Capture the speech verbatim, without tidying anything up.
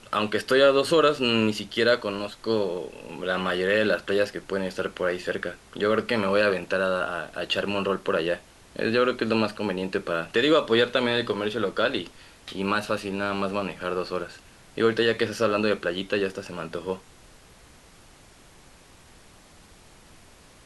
aunque estoy a dos horas, ni siquiera conozco la mayoría de las playas que pueden estar por ahí cerca. Yo creo que me voy a aventar a, a, a echarme un rol por allá. Yo creo que es lo más conveniente para, te digo, apoyar también el comercio local y, y más fácil nada más manejar dos horas. Y ahorita ya que estás hablando de playita, ya hasta se me antojó.